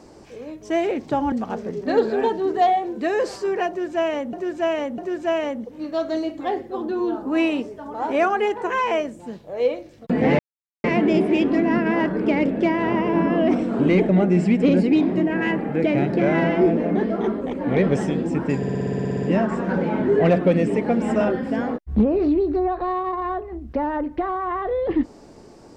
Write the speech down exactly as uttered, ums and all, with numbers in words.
C'est le temps, je me rappelle. Deux sous la douzaine. Deux sous la douzaine, douzaine, douzaine. Ils ont donné treize pour douze. Oui, et on est treize. Oui. Les huîtres de la rade calcale. Les comment, des huîtres Des huîtres de la rade calcale. Oui, bah c'était bien ça. On les reconnaissait comme ça. Les huîtres de la rade calcale.